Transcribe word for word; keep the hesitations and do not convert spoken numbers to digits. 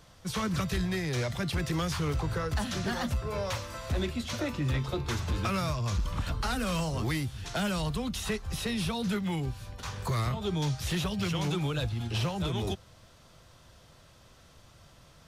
Soit de gratter le nez et après tu mets tes mains sur le coca. Ah mais qu'est-ce que tu fais avec les électrodes toi, espèce de... Alors, alors, oui. Alors donc c'est c'est Jean de Meaux. Quoi? Jean de Meaux. C'est Jean de Meaux. Jean de Meaux la ville. Jean de Meaux.